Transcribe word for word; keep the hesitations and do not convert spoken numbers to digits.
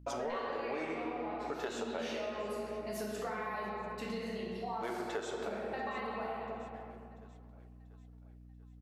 Work, we participate. Shows and subscribe to Disney Plus. We participate. And by the way,